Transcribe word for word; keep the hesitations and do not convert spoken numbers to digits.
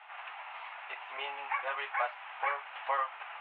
It means very fast for for